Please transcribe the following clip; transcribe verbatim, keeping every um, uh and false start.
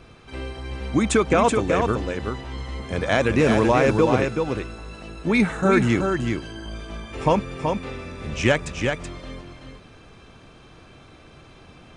We took, we out, took the labor, out the labor and added, and in, added reliability. in reliability. We heard we you. Heard you. Pump, pump, inject, inject.